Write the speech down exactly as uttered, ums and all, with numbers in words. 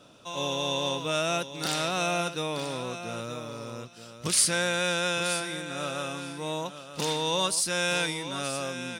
آبت ندادن حسینم و حسینم